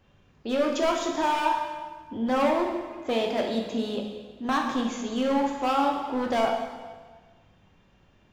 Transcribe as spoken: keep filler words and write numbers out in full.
You just know that it makes you feel good.